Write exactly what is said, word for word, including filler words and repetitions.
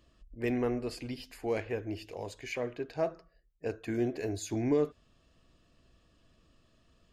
Wenn man das Licht vorher nicht ausgeschaltet hat, ertönt ein Summer.